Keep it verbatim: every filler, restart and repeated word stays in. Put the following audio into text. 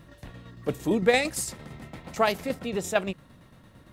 But food banks? Try fifty to seventy